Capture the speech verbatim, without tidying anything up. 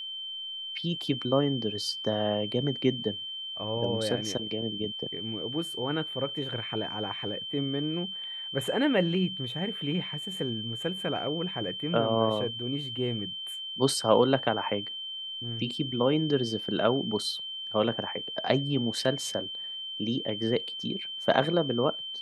بيكي بلايندرز ده جامد جدا. ده اه يعني، مسلسل جامد جدا. م- بص، وانا اتفرجتش غير حلقة على حلقتين منه، بس انا مليت مش عارف ليه، حاسس المسلسل اول حلقتين ما ما اه شدونيش جامد. بص هقول لك على حاجة. مم. بيكي بلايندرز في الأول، بص هقول لك على حاجة. أي مسلسل ليه أجزاء كتير في أغلب الوقت